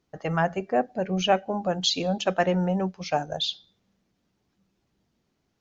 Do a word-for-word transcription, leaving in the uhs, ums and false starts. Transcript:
matemàtica per usar convencions aparentment oposades.